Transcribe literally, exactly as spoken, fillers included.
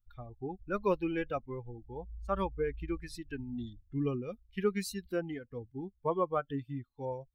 ขาโกแล้วก็ตุเลตาปวยโหโกซาทอเปคิโดคิซิตนีดูลอลคิโดคิซิตนีอตอบูบาบาบาเตฮีโค